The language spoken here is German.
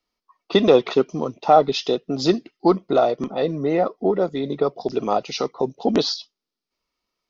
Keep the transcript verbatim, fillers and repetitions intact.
Kinderkrippen und Tagesstätten sind und bleiben ein mehr oder weniger problematischer Kompromiss.